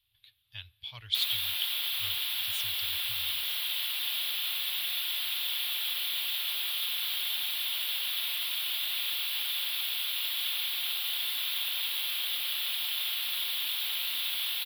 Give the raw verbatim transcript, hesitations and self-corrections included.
and Potter Stewart wrote dissenting opinions.